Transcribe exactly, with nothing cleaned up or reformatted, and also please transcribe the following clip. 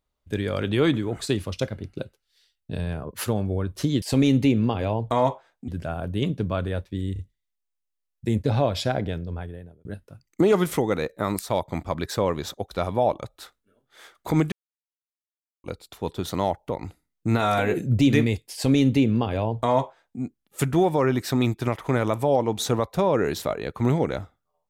du gör det. Det gör ju du också i första kapitlet. Eh, från vår tid. Som i en dimma, ja. ja. Det där, det är inte bara det att vi... Det är inte hörsägen de här grejerna vi berättar. Men jag vill fråga dig en sak om public service och det här valet. Kommer du tjugo arton när dimmigt, det... som i en dimma, ja. Ja, för då var det liksom internationella valobservatörer i Sverige, kommer du ihåg det?